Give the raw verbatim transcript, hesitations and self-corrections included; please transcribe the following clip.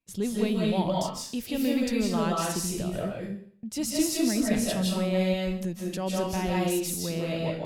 Live where you want. If you're moving to a large city though, just do some research on where the jobs are based, where